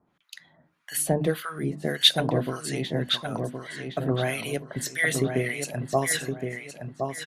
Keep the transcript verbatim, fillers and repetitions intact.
The Center for Research on Globalization, Globalization, a variety of conspiracy theories and falsehood theories and falsehood.